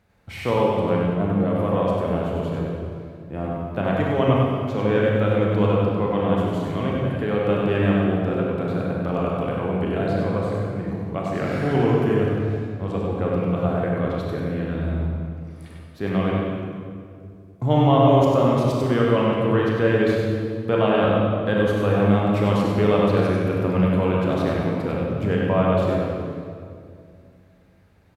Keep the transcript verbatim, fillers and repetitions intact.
show tai nykyään varaustilaisuus. Ja tänäkin vuonna se oli erittäin hyvin tuotettu kokonaisuus. Siinä oli ehkä jotain pieniä puutteita, kuten se, että pelaajat oli umpiäisiä osassa, niin kuin asiaan kuuluukin, ja osa pukeutunut vähän erikoisesti ja niin edelleen. Siinä oli hommaa hostaamassa Studio kolme Rhys Davis, pelaaja edustaja Matt Jones Billups ja sitten tämmönen college-asiantuntija Jay Bilas.